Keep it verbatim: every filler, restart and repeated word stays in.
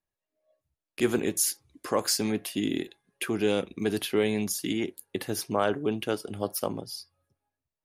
Given its proximity to the Mediterranean Sea, it has mild winters and hot summers.